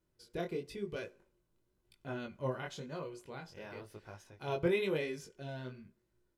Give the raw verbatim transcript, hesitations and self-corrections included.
decade too, but um, or actually no, it was the last decade. Yeah, it was the past decade. Uh, but anyways, um,